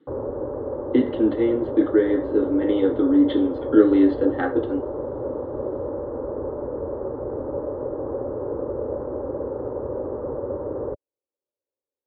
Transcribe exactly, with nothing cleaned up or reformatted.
It contains the graves of many of the region's earliest inhabitants.